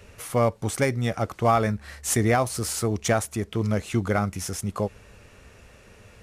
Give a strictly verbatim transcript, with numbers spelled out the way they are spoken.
в последния актуален сериал с участието на Хю Грант и с Никол